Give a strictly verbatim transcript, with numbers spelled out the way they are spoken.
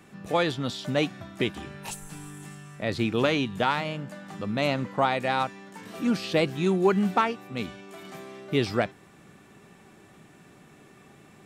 poisonous snake bit him. As he lay dying, the man cried out, "You said you wouldn't bite me." His rep